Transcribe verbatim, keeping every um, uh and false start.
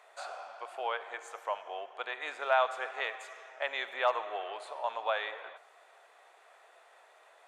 before it hits the front wall, but it is allowed to hit any of the other walls on the way.